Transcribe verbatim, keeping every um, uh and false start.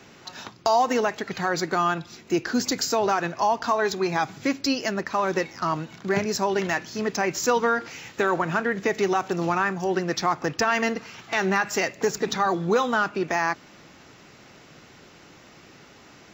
All the electric guitars are gone. The acoustics sold out in all colors. We have fifty in the color that um, Randy's holding, that hematite silver. There are one hundred fifty left in the one I'm holding, the chocolate diamond. And that's it. This guitar will not be back.